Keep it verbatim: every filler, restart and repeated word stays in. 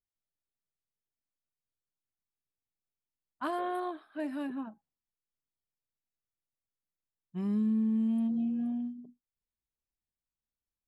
ああ、はいはいはい。うーん。